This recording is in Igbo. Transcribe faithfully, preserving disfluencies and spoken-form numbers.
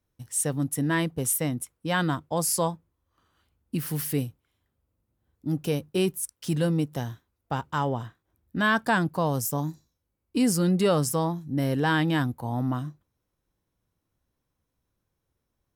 seventy-nine percent yana ọsọ ifufe nke eight kilometers per hour. N'aka nke ọzọ, izu ndị ọzọ na-ele anya nke ọma.